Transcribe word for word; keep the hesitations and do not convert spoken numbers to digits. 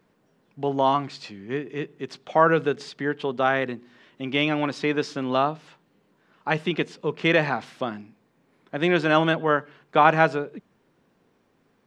belongs to. It, it, it's part of the spiritual diet. And, and gang, I want to say this in love. I think it's okay to have fun. I think there's an element where God has a